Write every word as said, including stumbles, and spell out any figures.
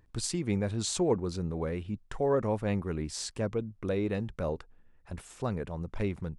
Perceiving that his sword was in the way, he tore it off angrily, scabbard, blade, and belt, and flung it on the pavement.